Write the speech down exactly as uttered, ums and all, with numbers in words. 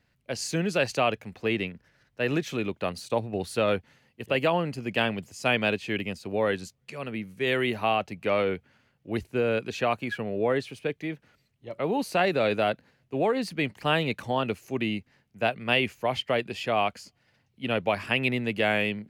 as soon as they started completing, they literally looked unstoppable. So if they go into the game with the same attitude against the Warriors, it's going to be very hard to go with the, the Sharkies from a Warriors perspective. Yep. I will say, though, that the Warriors have been playing a kind of footy that may frustrate the Sharks, you know, by hanging in the game,